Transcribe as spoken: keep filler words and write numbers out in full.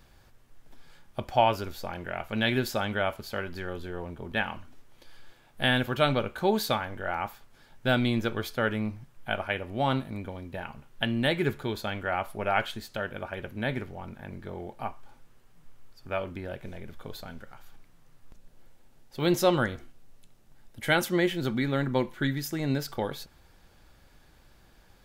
a positive sine graph. A negative sine graph would start at zero, zero, and go down. And if we're talking about a cosine graph, that means that we're starting at a height of one and going down. A negative cosine graph would actually start at a height of negative one and go up. So that would be like a negative cosine graph. So in summary, the transformations that we learned about previously in this course